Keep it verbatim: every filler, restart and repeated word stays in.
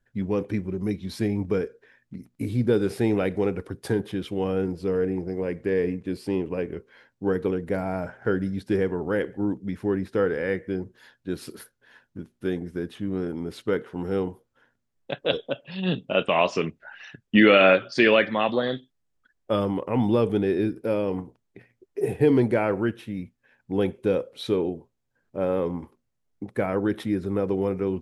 you want people to make you sing, but he doesn't seem like one of the pretentious ones or anything like that. He just seems like a regular guy. Heard he used to have a rap group before he started acting. Just the things that you wouldn't expect from him. That's awesome. You uh, so you like Mobland? Um, I'm loving it. it. Um, him and Guy Ritchie linked up. So, um, Guy Ritchie is another one of those